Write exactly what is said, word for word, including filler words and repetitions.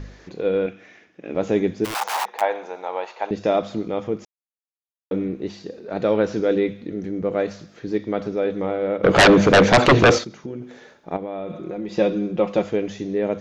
Und, äh, was ergibt Sinn, keinen Sinn, aber ich kann dich da absolut nachvollziehen. Ich hatte auch erst überlegt, im Bereich Physik, Mathe, sage ich mal, rein vielleicht fachlich was zu tun, aber habe mich ja dann doch dafür entschieden, Lehrer